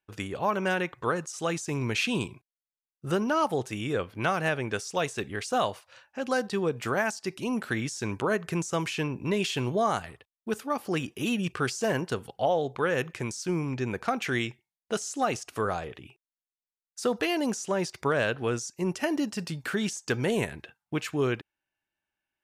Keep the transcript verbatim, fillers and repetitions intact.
of the automatic bread slicing machine. The novelty of not having to slice it yourself had led to a drastic increase in bread consumption nationwide, with roughly eighty percent of all bread consumed in the country the sliced variety. So banning sliced bread was intended to decrease demand, which would